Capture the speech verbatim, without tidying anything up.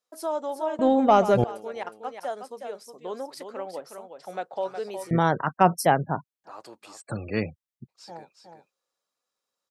맞아. 너무 너무 맞아. 그 돈이 아깝지 않은 소비였어. 너는 혹시 그런 거였어? 정말 거금이지만 아깝지 않다. 나도 비슷한 게 지금 어, 지금 어.